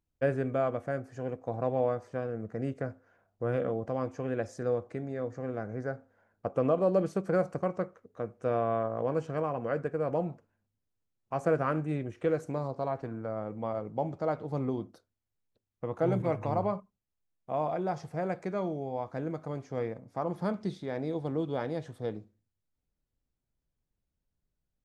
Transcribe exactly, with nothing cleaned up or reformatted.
لازم بقى ابقى فاهم في شغل الكهرباء وفي شغل الميكانيكا، و- وطبعا شغل الاساسي اللي هو الكيمياء وشغل الاجهزه. حتى النهارده والله بالصدفه كده افتكرتك، كنت آه، وانا شغال على معده كده بامب، حصلت عندي مشكله اسمها طلعت ال- الم- البامب طلعت اوفرلود. فبكلم بتوع اوفرلود. الكهرباء، اه قال لي هشوفها لك كده واكلمك كمان شويه. فانا ما فهمتش يعني ايه اوفرلود ويعني ايه اشوفها لي.